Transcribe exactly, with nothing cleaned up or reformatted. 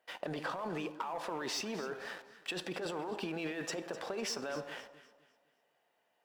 and become the alpha receiver just because a rookie needed to take the place of them